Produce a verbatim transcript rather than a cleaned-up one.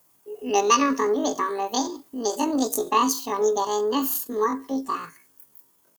Le malentendu étant levé, les hommes d'équipage furent libérés neuf mois plus tard.